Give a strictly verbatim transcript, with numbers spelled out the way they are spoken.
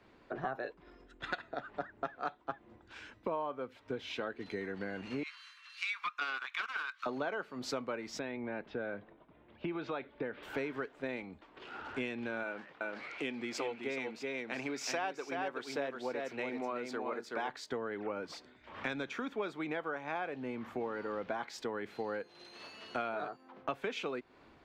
And have it. Oh, the the Sharkigator, man. He he. Uh, I got a, a letter from somebody saying that uh, he was like their favorite thing in uh, uh, in these in old these games. Old games, and he was sad, he was that, we sad that we never said what its name what its was name or what its backstory was. And the truth was, we never had a name for it or a backstory for it uh, yeah. officially.